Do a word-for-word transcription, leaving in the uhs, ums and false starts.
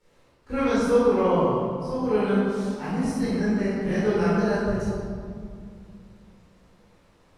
그러면 속으로, 속으로는 아닐 수도 있는데, 그래도 남들한테